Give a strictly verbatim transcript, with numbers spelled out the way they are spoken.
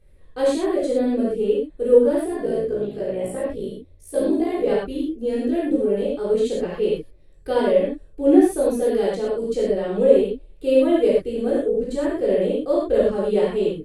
अशा रचनांमध्ये रोगाचा दर कमी करण्यासाठी समुदायव्यापी नियंत्रण धोरणे आवश्यक आहेत, कारण पुनहसंसर्गाच्या उच्च दरामुळे केवळ व्यक्तींवर उपचार करणे अप्रभावी आहे.